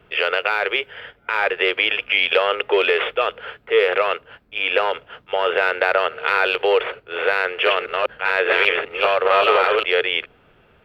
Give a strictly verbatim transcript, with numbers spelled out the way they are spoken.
ژن غربی اردبیل، گیلان، گلستان، تهران، ایلام، مازندران، البرز، زنجان، قزوین، چهارمحال و بختیاری.